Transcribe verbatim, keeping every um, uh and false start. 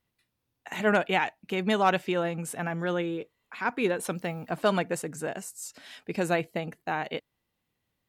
I don't know. Yeah, it gave me a lot of feelings, and I'm really happy that something, a film like this exists, because I think that it